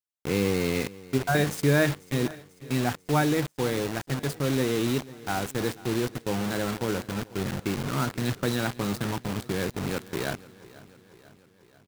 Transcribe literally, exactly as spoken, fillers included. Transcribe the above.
eh, ciudades, ciudades en, en las cuales pues la gente suele ir a hacer estudios con una gran población estudiantil, ¿no? Aquí en España las conocemos como ciudades de universidad.